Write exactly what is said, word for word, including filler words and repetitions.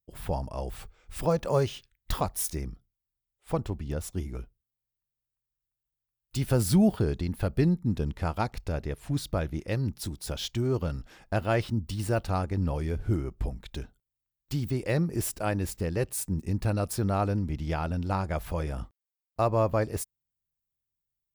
Form auf. Freut euch trotzdem. Von Tobias Riegel. Die Versuche, den verbindenden Charakter der Fußball-W M zu zerstören, erreichen dieser Tage neue Höhepunkte. Die W M ist eines der letzten internationalen medialen Lagerfeuer. Aber weil es